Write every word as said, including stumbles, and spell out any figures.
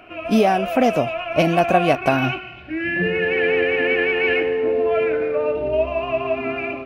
y a Alfredo en la Traviata.